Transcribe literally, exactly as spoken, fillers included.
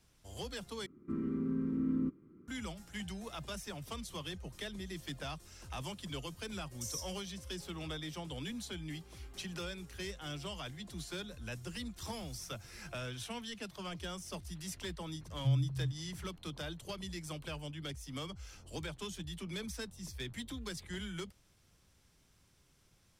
Roberto est plus lent, plus doux à passer en fin de soirée pour calmer les fêtards avant qu'ils ne reprennent la route. Enregistré selon la légende en une seule nuit, Children crée un genre à lui tout seul, la Dream Trance. Euh, janvier quatre-vingt-quinze, sortie discrète en, it- en Italie, flop total, trois mille exemplaires vendus maximum. Roberto se dit tout de même satisfait. Puis tout bascule, le